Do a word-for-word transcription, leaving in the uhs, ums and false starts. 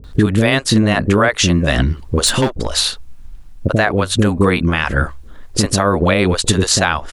To advance in that direction, then, was hopeless. But that was no great matter, since our way was to the south.